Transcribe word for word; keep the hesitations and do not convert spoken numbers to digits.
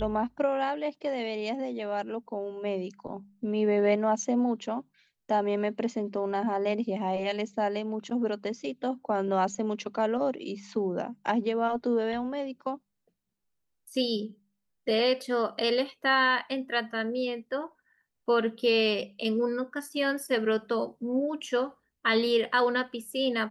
Lo más probable es que deberías de llevarlo con un médico. Mi bebé no hace mucho, también me presentó unas alergias. A ella le salen muchos brotecitos cuando hace mucho calor y suda. ¿Has llevado a tu bebé a un médico? Sí, de hecho, él está en tratamiento porque en una ocasión se brotó mucho al ir a una piscina